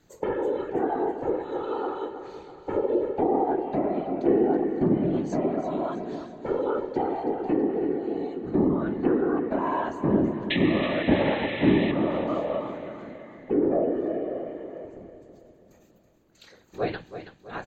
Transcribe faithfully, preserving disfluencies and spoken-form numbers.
Bueno, bueno, bueno.